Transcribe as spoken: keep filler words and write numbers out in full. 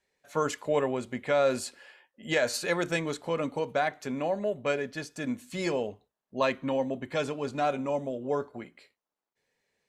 First quarter was because, yes, everything was quote unquote back to normal, but it just didn't feel like normal because it was not a normal work week.